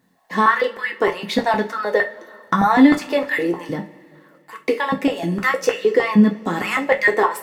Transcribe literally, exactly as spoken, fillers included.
ബീഹാറിൽ പോയി പരീക്ഷ നടത്തുന്നത് ആലോചിക്കാൻ കഴിയുന്നില്ല. കുട്ടികളൊക്കെ എന്താ ചെയ്യുക എന്ന് പറയാൻ പറ്റാത്ത അവസ്ഥ.